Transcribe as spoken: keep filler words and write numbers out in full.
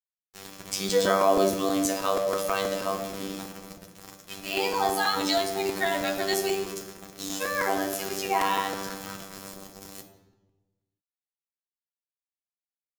Teachers are always willing to help or find the help you need. Hey, Melissa, would you like to pick a current event for this week? Sure, let's see what you got.